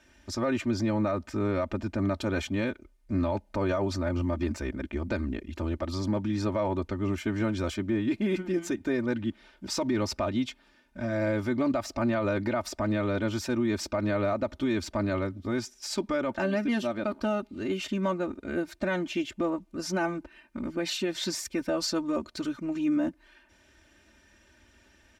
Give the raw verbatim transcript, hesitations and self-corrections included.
Pracowaliśmy z nią nad apetytem na czereśnie, no to ja uznałem, że ma więcej energii ode mnie i to mnie bardzo zmobilizowało do tego, żeby się wziąć za siebie i więcej tej energii w sobie rozpalić. E, wygląda wspaniale, gra wspaniale, reżyseruje wspaniale, adaptuje wspaniale. To jest super optymistyczna. Ale wiesz, bo to, jeśli mogę wtrącić, bo znam właściwie wszystkie te osoby, o których mówimy.